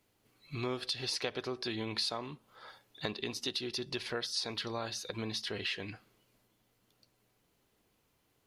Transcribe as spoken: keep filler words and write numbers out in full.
moved his capital to Yeongsan, and instituted the first centralized administration.